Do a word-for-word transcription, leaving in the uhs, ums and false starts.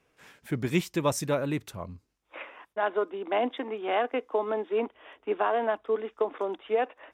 für Berichte, was Sie da erlebt haben? Also die Menschen, die hierher gekommen sind, die waren natürlich konfrontiert